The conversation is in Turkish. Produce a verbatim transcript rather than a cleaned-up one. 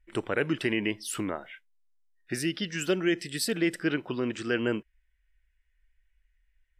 Kripto Para Bülteni'ni sunar. Fiziki cüzdan üreticisi Ledger'ın kullanıcılarının